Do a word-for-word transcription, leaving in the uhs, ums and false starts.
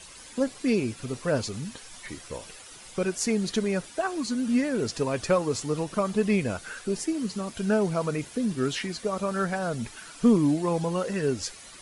"Let be for the present," she thought. "But it seems to me a thousand years till I tell this little contadina, who seems not to know how many fingers she's got on her hand, who Romola is.